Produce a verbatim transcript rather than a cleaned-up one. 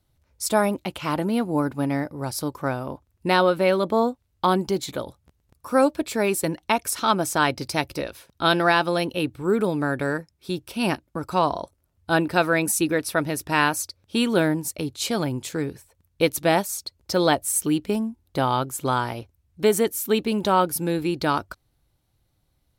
starring Academy Award winner Russell Crowe. Now available on digital. Crowe portrays an ex-homicide detective, unraveling a brutal murder he can't recall. Uncovering secrets from his past, he learns a chilling truth. It's best to let sleeping dogs lie. Visit sleeping dogs movie dot com.